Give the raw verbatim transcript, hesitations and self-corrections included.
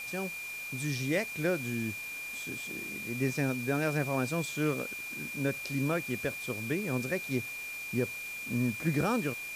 du GIEC, là, du, sur, sur, les dernières informations sur notre climat qui est perturbé, on dirait qu'il y a une plus grande urgence.